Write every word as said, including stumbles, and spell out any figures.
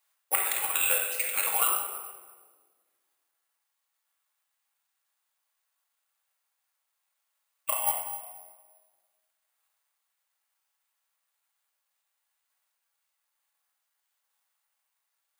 ويكتب الكلمات كله. اه